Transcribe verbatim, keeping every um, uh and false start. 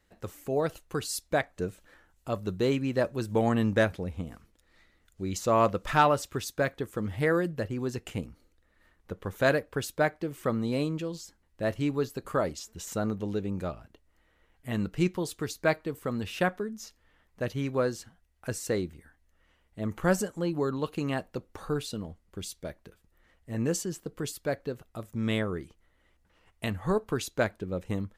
The fourth perspective of the baby that was born in Bethlehem. We saw the palace perspective from Herod, that he was a king. The prophetic perspective from the angels, that he was the Christ, the Son of the living God. And the people's perspective from the shepherds, that he was a Savior. And presently we're looking at the personal perspective. And this is the perspective of Mary. And her perspective of him